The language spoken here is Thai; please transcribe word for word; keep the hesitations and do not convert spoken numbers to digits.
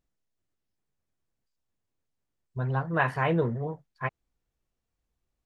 มันลักษณะคล้ายหนูคล้าย